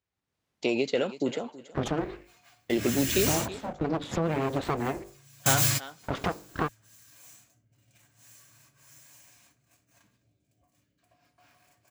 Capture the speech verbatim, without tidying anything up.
ठीक है, चलो पूछो। पूछो ना? बिल्कुल पूछिए। तो मतलब सो रहे हैं जो सब है, हाँ, उसका